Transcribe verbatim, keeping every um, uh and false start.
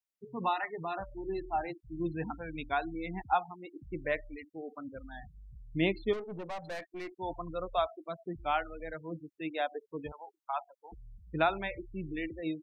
एक सौ बारह के बारह पूरे सारे स्क्रूज यहाँ पे निकाल लिए हैं। अब हमें इसकी बैक प्लेट को ओपन करना है। मेक श्योर कि जब आप बैक प्लेट को ओपन करो तो आपके पास कोई कार्ड वगैरह हो जिससे कि आप इसको जो है वो उठा सको। फिलहाल मैं इसी ब्लेड का यूज